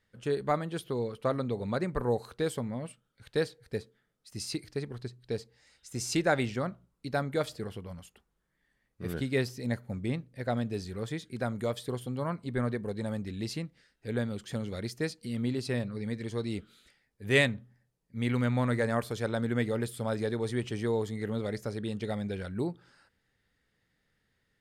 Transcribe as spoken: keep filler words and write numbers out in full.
Και πάμε και στο, στο άλλο το κομμάτι. Προχτές όμως, χτες, χτες, στις, χτες ή προχτές, χτες, στη Σίτα Vision ήταν πιο αυστηρός ο τόνος του. Mm. Ευκήκε στην εκπομπή, έκαμε τις δηλώσεις, ήταν πιο αυστηρός στον τόνο, είπε ότι προτείναμε τη λύση, θέλουμε με τους ξένους βαρίστες. Μίλησε ο Δημήτρης ότι δεν μιλούμε μόνο για την αόρθωση, αλλά μιλούμε για όλες τις ομάδες, γιατί όπως είπε και ο συγκεκριμένος βαρίστας, πήγαινε και έκαμε τα τζαλού.